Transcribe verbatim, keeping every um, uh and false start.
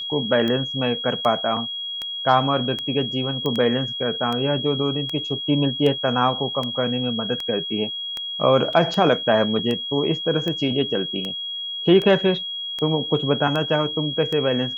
उसको बैलेंस मैं कर पाता हूँ, काम और व्यक्तिगत जीवन को बैलेंस करता हूँ। यह जो दो दिन की छुट्टी मिलती है तनाव को कम करने में मदद करती है और अच्छा लगता है मुझे, तो इस तरह से चीजें चलती हैं। ठीक है फिर, तुम कुछ बताना चाहो, तुम कैसे बैलेंस